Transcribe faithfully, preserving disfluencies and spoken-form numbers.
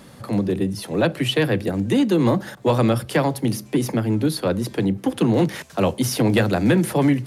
Commandez l'édition la plus chère, et bien dès demain, Warhammer quarante mille Space Marine deux sera disponible pour tout le monde. Alors ici, on garde la même formule